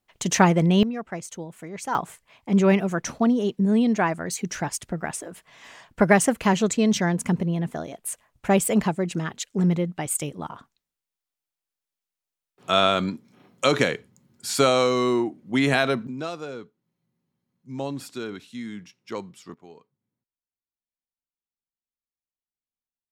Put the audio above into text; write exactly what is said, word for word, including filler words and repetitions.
to try the Name Your Price tool for yourself and join over twenty-eight million drivers who trust Progressive. Progressive Casualty Insurance Company and Affiliates. Price and coverage match limited by state law. Um. Okay, so we had another monster, huge jobs report.